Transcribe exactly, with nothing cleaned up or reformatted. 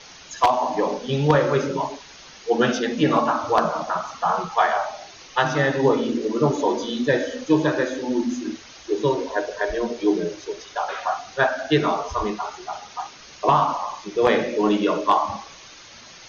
超好用，因为为什么？我们以前电脑打惯啊，打字打很快啊，那、啊、现在如果以我们用手机在，就算在输入字，有时候还还没有比我们手机打得快，在电脑上面打字打得快，好不好？请各位多利用哈。